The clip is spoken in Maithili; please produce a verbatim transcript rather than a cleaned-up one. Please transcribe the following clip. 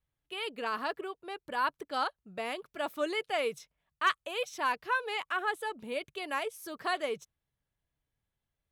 के ग्राहक रूपमे प्राप्त कऽ बैंक प्रफुल्लित अछि आ एहि शाखामे अहाँसँ भेँट कयनाय सुखद अछि।